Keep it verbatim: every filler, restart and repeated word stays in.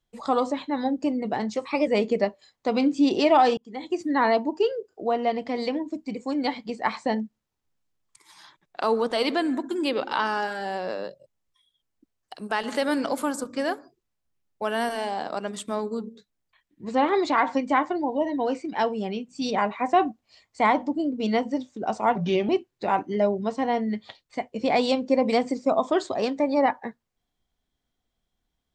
خلاص احنا ممكن نبقى نشوف حاجة زي كده. طب انتي ايه رأيك، نحجز من على بوكينج ولا نكلمهم في التليفون نحجز احسن؟ او تقريبا بوكينج يبقى بقى عليه تقريبا اوفرز وكده، ولا ولا مش موجود؟ بصراحة مش عارفة، انتي عارفة الموضوع ده مواسم قوي يعني، انتي على حسب. ساعات بوكينج بينزل في الاسعار جامد، لو مثلا س- في ايام كده بينزل فيها اوفرز وايام تانية لا.